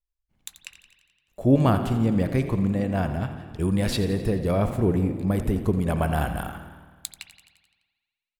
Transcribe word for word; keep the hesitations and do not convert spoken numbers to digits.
Kuma akinyie mĩaka ikũmi na ĩnana, rĩu nĩ acerete nja wa bũrũri maita ikũmi na manana.